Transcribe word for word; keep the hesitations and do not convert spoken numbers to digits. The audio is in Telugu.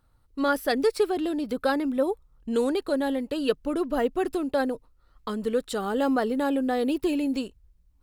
మా సందు చివర్లోని దుకాణంలో నూనె కొనాలంటే ఎప్పుడూ భయపడుతుంటాను. అందులో చాలా మలినాలున్నాయని తేలింది.